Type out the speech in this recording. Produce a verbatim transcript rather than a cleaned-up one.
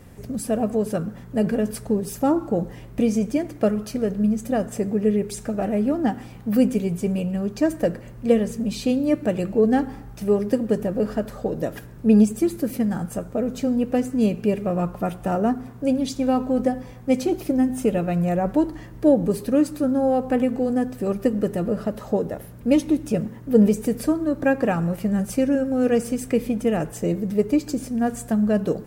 мусоровозом на городскую свалку, президент поручил администрации Гулерыбского района выделить земельный участок для размещения полигона твердых бытовых отходов. Министерству финансов поручил не позднее первого квартала нынешнего года начать финансирование работ по обустройству нового полигона твердых бытовых отходов. Между тем, в инвестиционную программу, финансируемую Российской Федерацией в две тысячи семнадцатом году,